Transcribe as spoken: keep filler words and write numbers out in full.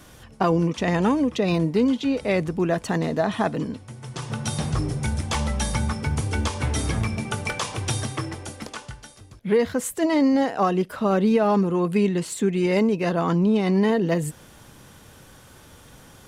او نوچایانا نوچاین دنجی اد بولتانه دا هبن. ریخستن آلیکاریا مرووی لسوریه نگرانین لز